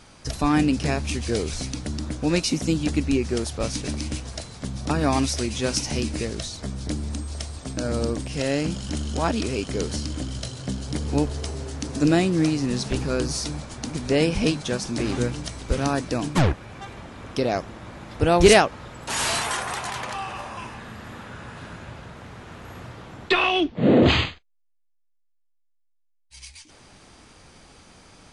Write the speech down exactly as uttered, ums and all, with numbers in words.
To find and capture ghosts. What makes you think you could be a Ghostbuster? I honestly just hate ghosts. Okay, why do you hate ghosts? Well, the main reason is because they hate Justin Bieber, but I don't. Get out. But I was- Get out!